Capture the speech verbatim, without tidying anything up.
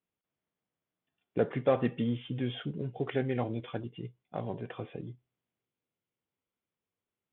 La plupart des pays ci-dessous ont proclamé leur neutralité avant d'être assaillis.